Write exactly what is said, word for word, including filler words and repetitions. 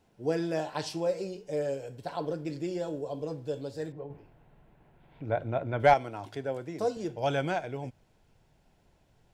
ولا عشوائي بتاع امراض جلديه وامراض مسالك بوليه؟ لا، نبع من عقيده ودين. طيب علماء لهم